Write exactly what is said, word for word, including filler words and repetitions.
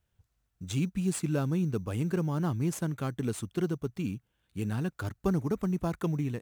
GPS இல்லாம இந்த பயங்கரமான அமேஸான் காட்டுல சுத்துறத பத்தி என்னால கற்பனை கூட பண்ணி பார்க்க முடியல.